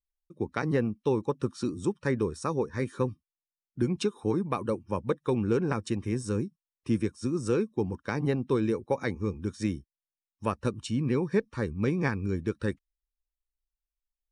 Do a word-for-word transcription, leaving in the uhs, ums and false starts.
của cá nhân tôi có thực sự giúp thay đổi xã hội hay không? Đứng trước khối bạo động và bất công lớn lao trên thế giới, thì việc giữ giới của một cá nhân tôi liệu có ảnh hưởng được gì? Và thậm chí nếu hết thảy mấy ngàn người được thầy